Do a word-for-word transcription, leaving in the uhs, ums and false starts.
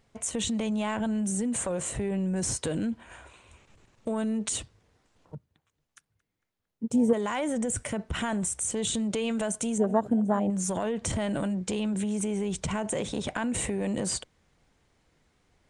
zwischen den Jahren sinnvoll füllen müssten. Und diese leise Diskrepanz zwischen dem, was diese Wochen sein sollten und dem, wie sie sich tatsächlich anfühlen, ist